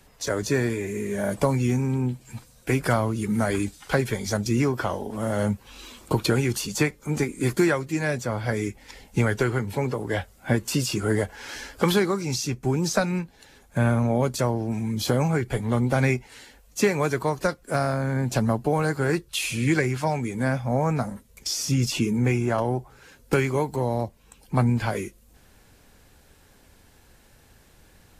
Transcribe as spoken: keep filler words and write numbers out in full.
就即係誒，當然比較嚴厲批評，甚至要求誒、呃、局長要辭職。咁亦亦都有啲呢，就係、是、認為對佢唔公道嘅，係支持佢嘅。咁所以嗰件事本身誒、呃，我就唔想去評論。但係即係我就覺得誒、呃、陳茂波呢，佢喺處理方面呢，可能事前未有對嗰個問題